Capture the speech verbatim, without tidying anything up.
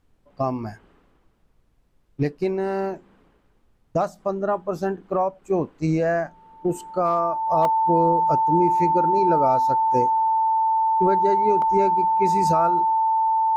कम है। लेकिन दस पंद्रह परसेंट क्रॉप जो होती है उसका आप अतमी फिक्र नहीं लगा सकते। वजह ये होती है कि किसी साल